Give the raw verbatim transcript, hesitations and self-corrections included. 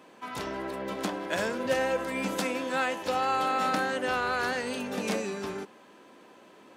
And everything I thought